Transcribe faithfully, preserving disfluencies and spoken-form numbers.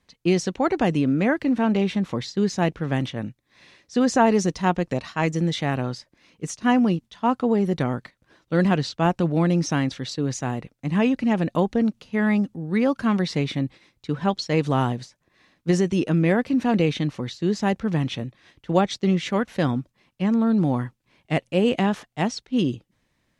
is supported by the American Foundation for Suicide Prevention. Suicide is a topic that hides in the shadows. It's time we talk away the dark, learn how to spot the warning signs for suicide, and how you can have an open, caring, real conversation to help save lives. Visit the American Foundation for Suicide Prevention to watch the new short film and learn more at A F S P